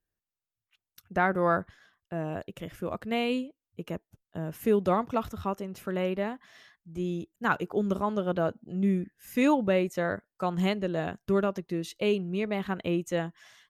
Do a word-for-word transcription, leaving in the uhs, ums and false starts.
Daardoor, uh, ik kreeg veel acne. Ik heb uh, veel darmklachten gehad in het verleden. Die, nou, ik onder andere dat nu veel beter kan handelen. Doordat ik dus één, meer ben gaan eten.